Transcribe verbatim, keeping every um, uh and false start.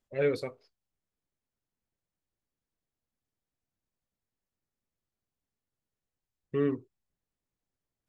ايوه صح. امم.